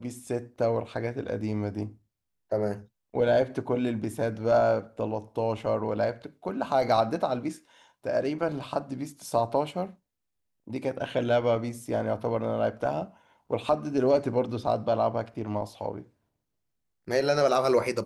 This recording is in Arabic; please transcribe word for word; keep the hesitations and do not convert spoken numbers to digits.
بيس ستة والحاجات القديمة دي. تمام. ولعبت كل البيسات بقى ب تلتاشر، ولعبت كل حاجة، عديت على البيس تقريبا لحد بيس تسعتاشر. دي كانت آخر لعبة بيس يعني يعتبر أنا لعبتها، ولحد دلوقتي برضو ساعات بلعبها كتير مع أصحابي. ما هي اللي انا بلعبها الوحيده